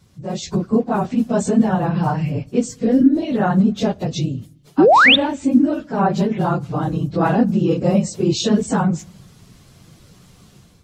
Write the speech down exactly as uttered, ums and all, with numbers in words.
दर्शकों को काफी पसंद आ रहा है। इस फिल्म में रानी चटर्जी, अक्षरा सिंह और काजल राघवानी द्वारा दिए गए स्पेशल सॉन्ग्स